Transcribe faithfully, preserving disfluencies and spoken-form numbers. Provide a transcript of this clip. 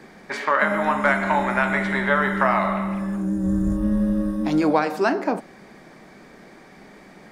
It's for everyone back home, and that makes me very proud. And your wife, Lenka.